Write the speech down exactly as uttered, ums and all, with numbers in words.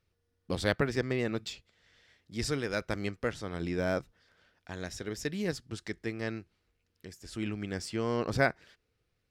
O sea, ya parecía medianoche. Y eso le da también personalidad a las cervecerías, pues que tengan este, su iluminación. O sea,